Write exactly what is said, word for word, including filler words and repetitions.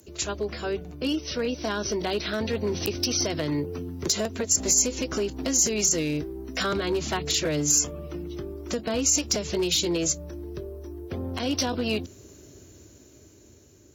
Trouble code B three eight five seven. Interpret specifically Isuzu car manufacturers. The basic definition is A W